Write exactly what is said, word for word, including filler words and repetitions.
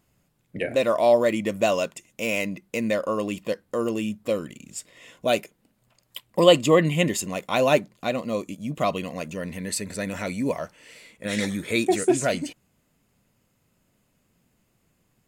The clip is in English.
yeah. that are already developed and in their early th- early thirties. Like, or like Jordan Henderson. Like, I like, I don't know, you probably don't like Jordan Henderson because I know how you are. And I know you hate, your, you probably